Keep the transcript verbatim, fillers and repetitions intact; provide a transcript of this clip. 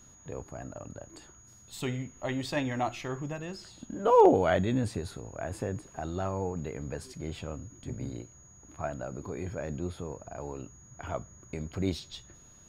they'll find out that. So you, are you saying you're not sure who that is? No, I didn't say so. I said allow the investigation to be found out, because if I do so, I will have impeached